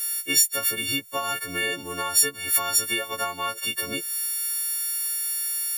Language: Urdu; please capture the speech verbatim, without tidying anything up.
اس تفریحی پارک میں مناسب حفاظتی اقدامات کی کمی